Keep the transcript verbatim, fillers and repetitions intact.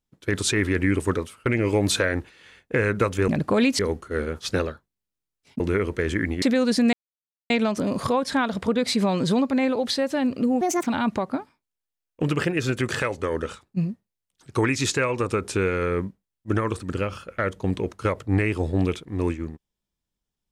twee tot zeven jaar duren voordat de vergunningen rond zijn. Uh, dat wil ja, de coalitie ook uh, sneller. De Europese Unie. Ze wil dus in Nederland een grootschalige productie van zonnepanelen opzetten. En hoe wil ze dat gaan aanpakken? Om te beginnen is er natuurlijk geld nodig. Mm-hmm. De coalitie stelt dat het uh, benodigde bedrag uitkomt op krap negenhonderd miljoen.